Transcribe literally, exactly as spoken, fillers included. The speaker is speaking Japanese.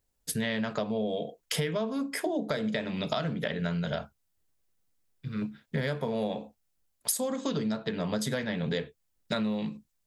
ですね。なんかもう、ケバブ協会みたいなものがあるみたいで、なんなら。うん。でやっぱもう、ソウルフードになってるのは間違いないので、あの、